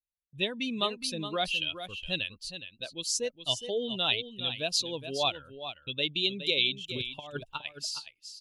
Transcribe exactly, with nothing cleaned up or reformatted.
There be monks in Russia for penance that will sit a whole night in a vessel of water till they be engaged with hard ice.